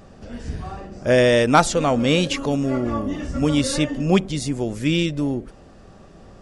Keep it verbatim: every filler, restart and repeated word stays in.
é, nacionalmente como município muito desenvolvido,